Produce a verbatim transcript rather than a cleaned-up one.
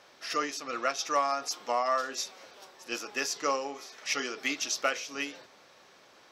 show you some of the restaurants, bars. There's a disco. Show you the beach especially.